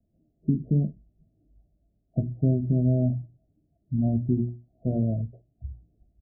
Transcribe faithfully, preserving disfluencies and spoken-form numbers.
feature a circular multi-toroid.